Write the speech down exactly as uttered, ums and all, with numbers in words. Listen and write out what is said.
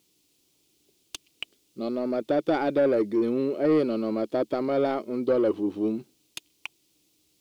Nɔnɔmetata aɖe le gli ŋu eye nɔnɔmetata me la, ŋdɔ le ŋuŋum.